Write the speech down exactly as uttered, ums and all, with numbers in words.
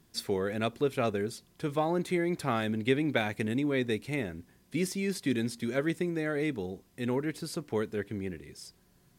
for and uplift others, to volunteering time and giving back in any way they can, V C U students do everything they are able in order to support their communities.